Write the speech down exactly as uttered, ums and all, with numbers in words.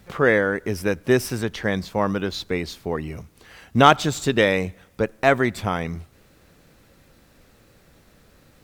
prayer is that this is a transformative space for you. Not just today, but every time